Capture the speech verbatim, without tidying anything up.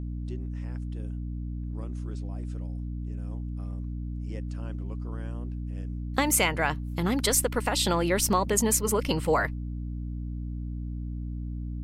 didn't have to run for his life at all, you know. Um, he had time to look around and... I'm Sandra, and I'm just the professional your small business was looking for.